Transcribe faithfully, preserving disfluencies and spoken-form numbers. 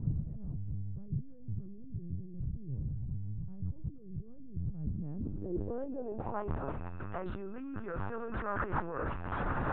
by hearing from leaders in the field. I hope you enjoy these podcasts and find them insightful as you lead your philanthropic work.